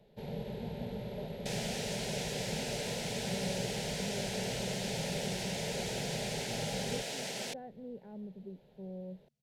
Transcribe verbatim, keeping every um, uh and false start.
Certainly album of the week for